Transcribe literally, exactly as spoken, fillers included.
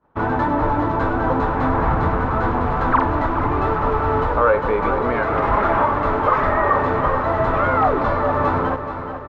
All right, baby, come here.